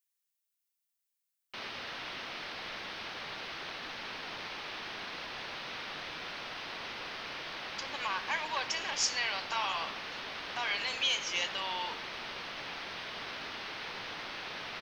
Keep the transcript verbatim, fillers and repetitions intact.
真的吗？那如果真的是那种到到人类灭绝都